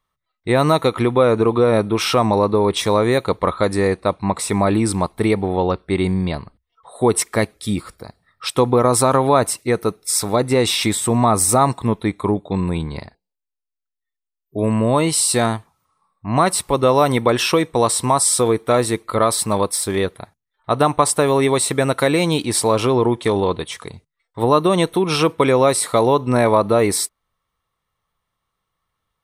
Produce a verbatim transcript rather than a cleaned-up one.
И она, как любая другая душа молодого человека, проходя этап максимализма, требовала перемен. Хоть каких-то, чтобы разорвать этот сводящий с ума замкнутый круг уныния. «Умойся!» Мать подала небольшой пластмассовый тазик красного цвета. Адам поставил его себе на колени и сложил руки лодочкой. В ладони тут же полилась холодная вода из